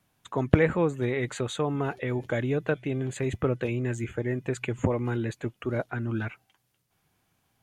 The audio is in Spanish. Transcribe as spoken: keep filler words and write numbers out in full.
Los complejos de exosoma eucariota tienen seis proteínas diferentes que forman la estructura anular.